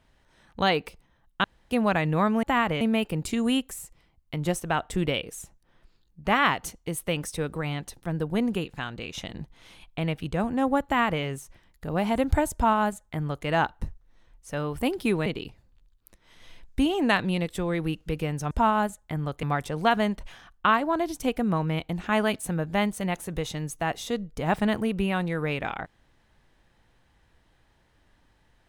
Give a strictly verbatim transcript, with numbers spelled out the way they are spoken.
Like, I'm making what I normally that is make in two weeks in just about two days. That is thanks to a grant from the Wingate Foundation. And if you don't know what that is, go ahead and press pause and look it up. So thank you, Wingate. Being that Munich Jewelry Week begins on pause and look at March eleventh, I wanted to take a moment and highlight some events and exhibitions that should definitely be on your radar.